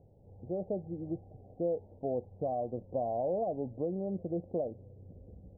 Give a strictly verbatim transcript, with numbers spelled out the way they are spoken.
If I said that you wish to search for the Child of Baal, I will bring them to this place.